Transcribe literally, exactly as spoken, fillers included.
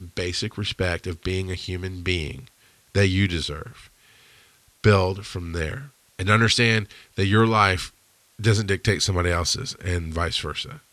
basic respect of being a human being that you deserve. Build from there. And understand that your life doesn't dictate somebody else's, and vice versa.